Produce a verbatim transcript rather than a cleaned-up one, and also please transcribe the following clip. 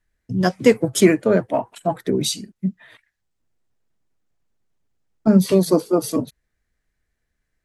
なって、こう切るとやっぱ甘くて美味しいよね。うん、そうそうそうそう。